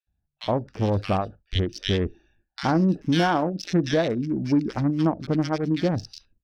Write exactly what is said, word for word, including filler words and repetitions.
Of course, that's Pixie. And now, today, we are not going to have any guests.